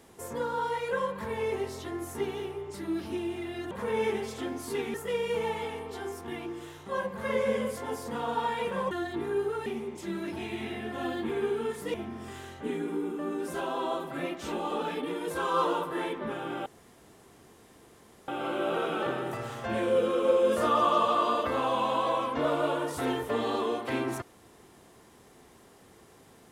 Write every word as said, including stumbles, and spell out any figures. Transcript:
Idle Christians sing to hear the Christians sing as the angels bring on Christmas night. The new to hear the news sing, news of great joy, news of great mirth, news of our merciful King's